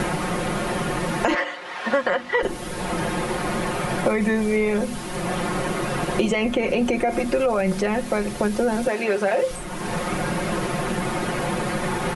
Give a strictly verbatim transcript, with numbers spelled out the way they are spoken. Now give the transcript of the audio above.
Ay, Dios mío. ¿Y ya en qué, en qué capítulo van ya? ¿Cuántos han salido, sabes?